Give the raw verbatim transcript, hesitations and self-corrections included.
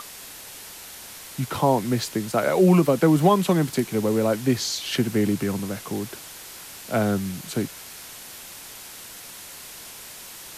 you can't miss things. Like all of us, there was one song in particular where we were like, this should really be on the record. Um, so